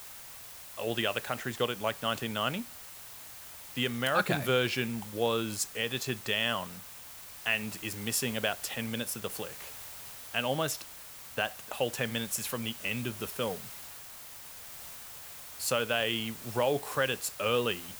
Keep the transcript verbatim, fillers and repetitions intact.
all the other countries got it in like nineteen ninety. The American okay. version was edited down and is missing about ten minutes of the flick. And almost that whole ten minutes is from the end of the film. So they roll credits early